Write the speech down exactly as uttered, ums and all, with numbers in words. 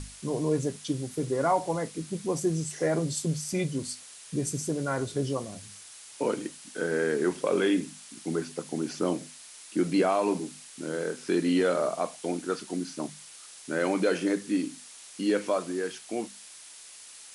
no, no Executivo Federal? Como é que, que vocês esperam de subsídios desses seminários regionais? Olha, é, eu falei no começo da comissão que o diálogo, né, seria a tônica dessa comissão, né, onde a gente ia fazer as